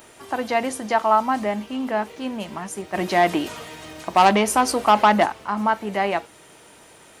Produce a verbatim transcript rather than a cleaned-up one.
terjadi sejak lama dan hingga kini masih terjadi. Kepala Desa Sukapada, Ahmad Hidayat,